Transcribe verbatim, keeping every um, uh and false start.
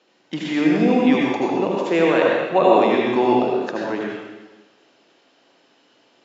If you knew you could not fail, what would you go accomplish?